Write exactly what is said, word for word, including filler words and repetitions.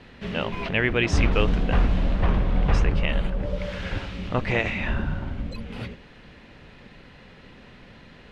No. Can everybody see both of them? Yes, they can. Okay.